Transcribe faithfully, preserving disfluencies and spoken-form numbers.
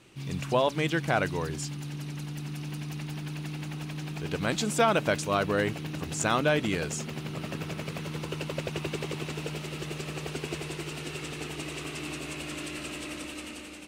in twelve major categories. The Dimension Sound Effects Library from Sound Ideas.